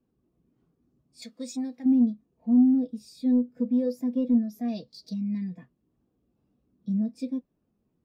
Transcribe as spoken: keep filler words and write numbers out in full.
食事のためにほんの一瞬首を下げるのさえ危険なのだ。命が